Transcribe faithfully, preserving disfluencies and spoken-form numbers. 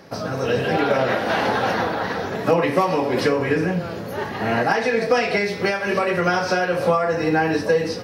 Now that I think about it. Nobody from Okeechobee, is there? All right. I should explain in case we have anybody from outside of Florida, the United States.